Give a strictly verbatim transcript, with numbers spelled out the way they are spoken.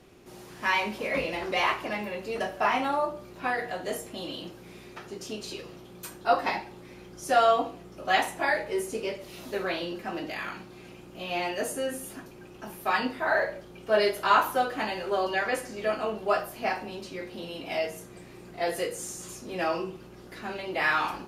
Hi, I'm Carrie and I'm back and I'm going to do the final part of this painting to teach you. Okay, so the last part is to get the rain coming down. And this is a fun part, but it's also kind of a little nervous because you don't know what's happening to your painting as, as it's, you know, coming down.